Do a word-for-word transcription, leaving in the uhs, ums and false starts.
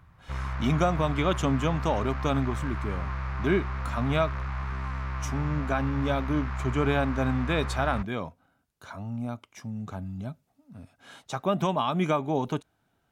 인간관계가 점점 더 어렵다는 것을 느껴요. 늘 강약, 중간약을 조절해야 한다는데 잘 안 돼요. 강약, 중간약? 네. 자꾸만 더 마음이 가고 더